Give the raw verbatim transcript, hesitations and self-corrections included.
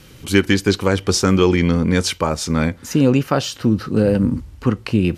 Os artistas que vais passando ali no, nesse espaço, não é? Sim, ali faz tudo. Um, porquê?